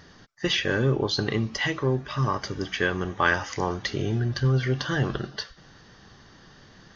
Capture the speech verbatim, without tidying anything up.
Fischer was an integral part of the German biathlon team until his retirement.